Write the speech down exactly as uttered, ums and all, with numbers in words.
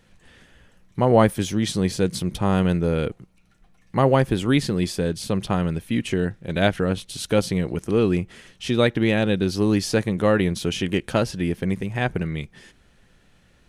My wife has recently said sometime in the My wife has recently said sometime in the future, and after us discussing it with Lily, she'd like to be added as Lily's second guardian so she'd get custody if anything happened to me.